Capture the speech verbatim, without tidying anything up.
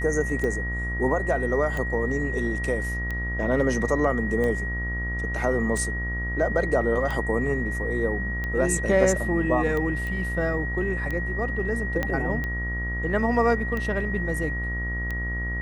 كذا في كذا، وبرجع للوائح وقوانين الكاف. يعني انا مش بطلع من دماغي في الاتحاد المصري، لا برجع للوائح وقوانين الفوقيه وبسال الكاف بسال من بعض. وال- والفيفا وكل الحاجات دي برضو لازم ترجع لهم، انما هما بقى بيكونوا شغالين بالمزاج.